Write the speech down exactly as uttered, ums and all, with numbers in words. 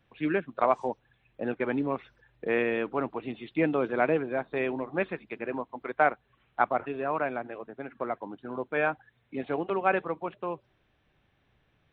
posible. Es un trabajo en el que venimos eh, bueno pues insistiendo desde la AREF desde hace unos meses y que queremos concretar a partir de ahora en las negociaciones con la Comisión Europea. Y en segundo lugar he propuesto